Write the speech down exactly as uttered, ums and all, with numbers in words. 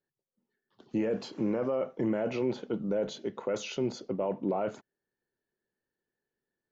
He had never imagined that questions about life